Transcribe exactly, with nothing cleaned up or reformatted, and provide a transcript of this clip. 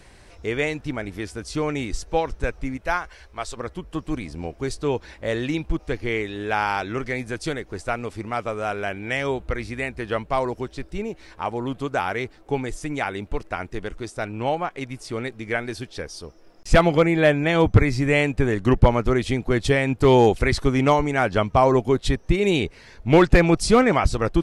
Eventi, manifestazioni, sport, attività, ma soprattutto turismo. Questo è l'input che l'organizzazione, quest'anno firmata dal neo presidente Giampaolo Coccettini, ha voluto dare come segnale importante per questa nuova edizione di grande successo. Siamo con il neo presidente del gruppo Amatori cinquecento, fresco di nomina, Giampaolo Coccettini. Molta emozione, ma soprattutto